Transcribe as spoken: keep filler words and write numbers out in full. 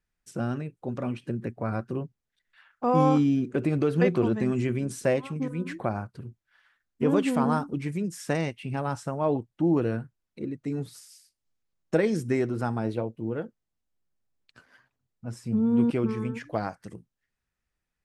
pensando em comprar um de trinta e quatro. Ó, E eu tenho dois foi monitores, eu tenho um de vinte e convencido. sete e um de vinte e Uhum, quatro. Eu vou te falar, uhum. o de vinte e sete, em relação à altura, ele tem uns três dedos a mais de altura, assim, do que o de vinte e Uhum. quatro.